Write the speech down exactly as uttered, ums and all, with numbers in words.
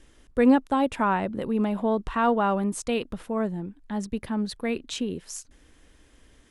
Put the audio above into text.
Bring up thy tribe, that we may hold powwow in state before them, as becomes great chiefs.